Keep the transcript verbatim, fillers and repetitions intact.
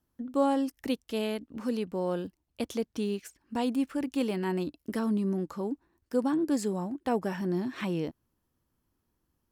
Football, cricket, volleyball, athletics बायदिफोर गेलेनानै गावनि मुंखौ गोबां गोजौआव दावगाहोनो हायो।